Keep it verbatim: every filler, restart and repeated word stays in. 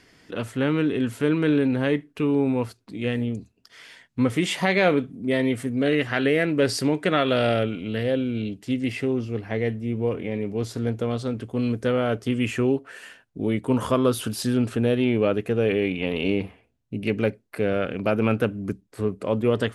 الافلام ال- الفيلم اللي نهايته مفت... يعني مفيش حاجة بت- يعني في دماغي حاليا، بس ممكن على اللي هي التي في شوز والحاجات دي بو يعني بص، اللي انت مثلا تكون متابع تي في شو ويكون خلص في السيزون فينالي، وبعد كده يعني ايه، يجيب لك آه، بعد ما انت بت- بتقضي وقتك